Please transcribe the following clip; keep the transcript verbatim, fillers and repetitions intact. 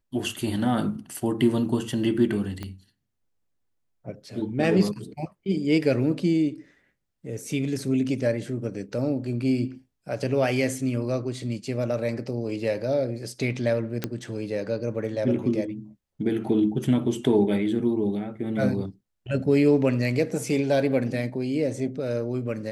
उसके है ना, फोर्टी वन क्वेश्चन रिपीट हो रहे थे। अच्छा, तो मैं भी मतलब सोचता हूँ कि ये करूँ कि सिविल सिविल की तैयारी शुरू कर देता हूँ, क्योंकि अ, चलो आई एस नहीं होगा, कुछ नीचे वाला रैंक तो हो ही जाएगा, स्टेट लेवल पे तो कुछ हो ही जाएगा अगर बड़े लेवल पे बिल्कुल, तैयारी। बिल्कुल कुछ ना कुछ तो होगा ही, जरूर होगा, क्यों नहीं होगा। अ, कोई वो बन जाएंगे, तहसीलदार ही बन जाए, कोई ऐसे अ, वो ही बन